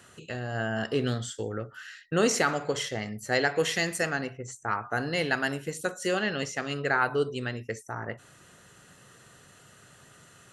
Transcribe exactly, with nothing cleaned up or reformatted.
Ehm, e non solo. Noi siamo coscienza e la coscienza è manifestata. Nella manifestazione noi siamo in grado di manifestare.